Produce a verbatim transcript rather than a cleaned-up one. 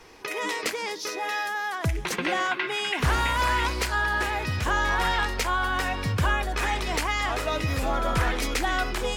Condition, love me hard, hard, hard, hard, harder than you have. I love you harder than you love me.